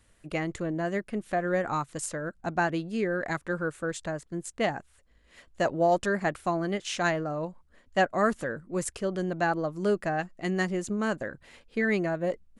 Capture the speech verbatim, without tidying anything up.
again to another Confederate officer about a year after her first husband's death, that Walter had fallen at Shiloh, that Arthur was killed in the Battle of Luka, and that his mother, hearing of it,